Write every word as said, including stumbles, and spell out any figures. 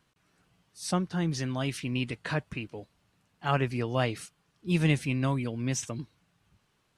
Sometimes in life you need to cut people out of your life, even if you know you'll miss them.